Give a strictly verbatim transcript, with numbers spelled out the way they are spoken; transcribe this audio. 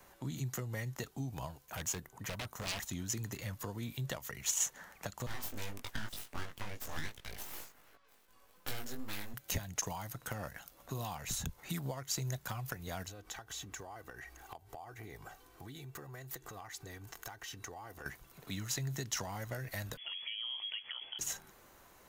we implement the U M O as a Java class using the employee interface. The class name is like this. The man can drive a car. Lars, he works in a company as a taxi driver. About him, we implement the class named taxi driver using the driver and the